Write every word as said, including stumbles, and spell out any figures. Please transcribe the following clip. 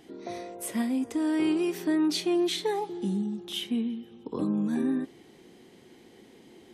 才得一份情深，一句我们。